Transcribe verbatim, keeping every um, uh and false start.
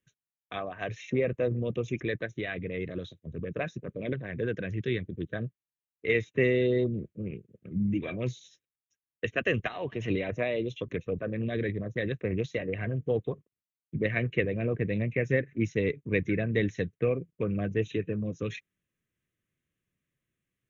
a bajar ciertas motocicletas y a agredir a los agentes de tránsito. Apenas los agentes de tránsito identifican este, mm, digamos, este atentado que se le hace a ellos, porque fue también una agresión hacia ellos, pero ellos se alejan un poco, dejan que tengan lo que tengan que hacer y se retiran del sector con más de siete motos